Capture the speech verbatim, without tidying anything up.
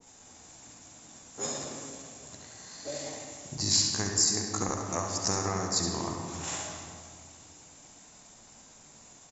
дискотека авторадио